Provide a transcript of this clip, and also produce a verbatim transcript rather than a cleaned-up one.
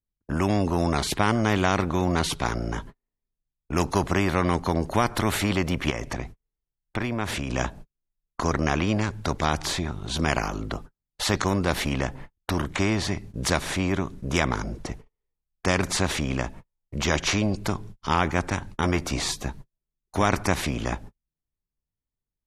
lungo una spanna e largo una spanna. Lo coprirono con quattro file di pietre. Prima fila, cornalina, topazio, smeraldo. Seconda fila, turchese, zaffiro, diamante. Terza fila, giacinto, agata, ametista. Quarta fila,